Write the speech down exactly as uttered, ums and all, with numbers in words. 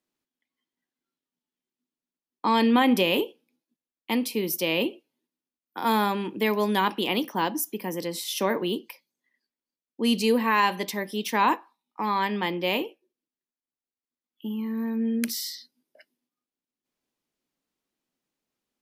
On Monday and Tuesday, um, there will not be any clubs because it is a short week. We do have the turkey trot on Monday. And